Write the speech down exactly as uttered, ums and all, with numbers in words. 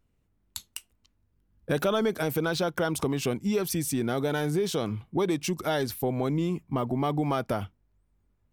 Economic and Financial Crimes Commission (E F C C) na organization wey dey chook eyes for money magu-magu matter.